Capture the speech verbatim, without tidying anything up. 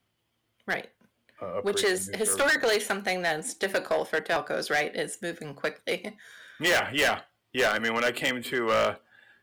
Right. Uh, Which is historically service. Something that's difficult for telcos, right? Is moving quickly. Yeah, yeah, yeah. I mean, when I came to uh,